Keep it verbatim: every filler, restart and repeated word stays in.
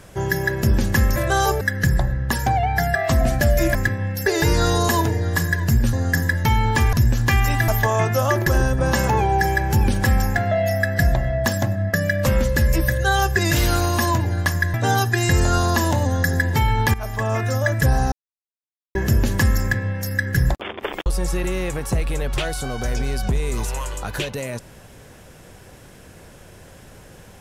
Sensitive and taking it personal, baby, it's biz. I cut the ass.